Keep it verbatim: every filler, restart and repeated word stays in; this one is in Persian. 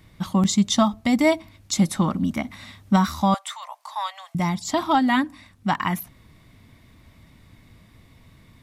خورشید شاه بده چطور میده و خاطور و کانون در چه حالن و از